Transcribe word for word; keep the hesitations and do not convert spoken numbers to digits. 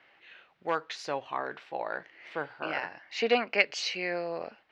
worked so hard for, for her. Yeah. She didn't get to